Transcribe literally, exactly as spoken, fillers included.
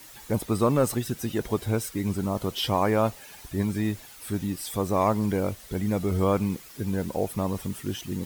Ganz besonders richtet sich ihr Protest gegen Senator Czaja, den sie für das Versagen der Berliner Behörden in der Aufnahme von Flüchtlingen